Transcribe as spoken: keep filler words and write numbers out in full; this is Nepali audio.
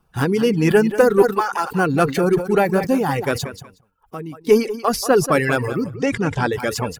हामीले निरन्तर रूपमा आफ्ना लक्ष्यहरू पूरा गर्दै आएका छौँ अनि केही असल परिणामहरू देख्न थालेका छौँ।